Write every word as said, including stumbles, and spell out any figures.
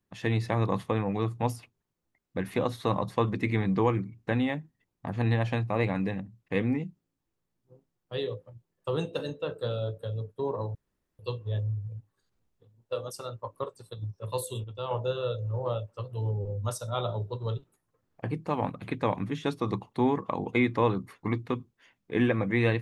عشان يساعد الأطفال الموجودة في مصر، بل في أصلا أطفال بتيجي من دول تانية عشان هنا عشان تتعالج عندنا، فاهمني؟ ايوه فاهم. طب انت انت ك- كدكتور او طب يعني، انت مثلا فكرت في التخصص بتاعه ده ان هو تاخده مثل اعلى او قدوه ليك؟ أكيد طبعا، أكيد طبعا، مفيش يا اسطى دكتور أو أي طالب في كلية الطب إلا لما بيجي